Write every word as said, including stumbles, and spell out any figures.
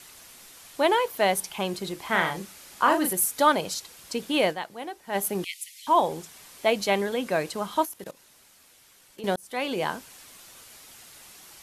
When I first came to Japan, I was astonished to hear that when a person gets a cold, they generally go to a hospital. In Australia,